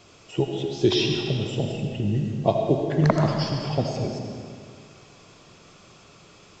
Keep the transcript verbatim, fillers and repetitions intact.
Source: ces chiffres ne sont soutenus par aucune archive française.